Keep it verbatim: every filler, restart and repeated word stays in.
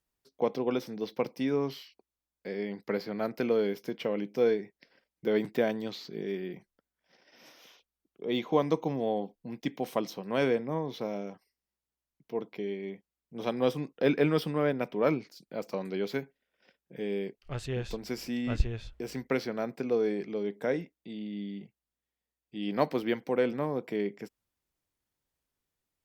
cuatro goles en dos partidos. Eh, impresionante lo de este chavalito de, de veinte años. Eh, y jugando como un tipo falso nueve, ¿no? O sea, porque, o sea, no es un, él, él no es un nueve natural, hasta donde yo sé. Eh, así es. Entonces sí, así es. Es impresionante lo de lo de Kai y, y no, pues bien por él, ¿no? Que, que